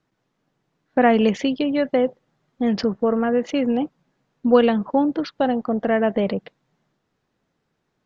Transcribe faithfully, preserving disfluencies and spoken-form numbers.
Frailecillo y Odette, en su forma de cisne, vuelan juntos para encontrar a Derek.